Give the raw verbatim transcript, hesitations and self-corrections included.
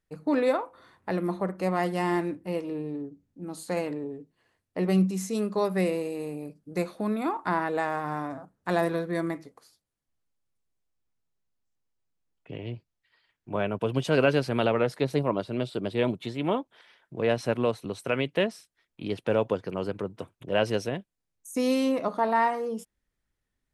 de julio, a lo mejor que vayan el, no sé, el, el veinticinco de, de junio a la, a la de los biométricos. Ok. Bueno, pues muchas gracias, Emma. La verdad es que esta información me, me sirve muchísimo. Voy a hacer los, los trámites y espero pues que nos den pronto. Gracias, ¿eh? Sí, ojalá y